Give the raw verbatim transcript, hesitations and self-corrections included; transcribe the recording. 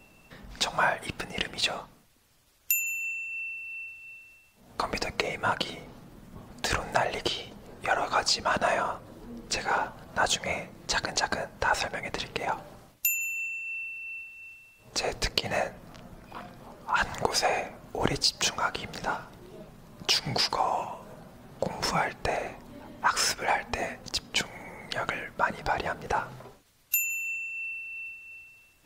정말 이쁜 이름이죠. 컴퓨터 게임하기, 드론 날리기 여러가지 많아요. 제가 나중에 차근차근 다 설명해 드릴게요. 제 특기는 한 곳에 오래 집중하기입니다. 중국어 공부할 때, 학습을 할 때 집중력을 많이 발휘합니다.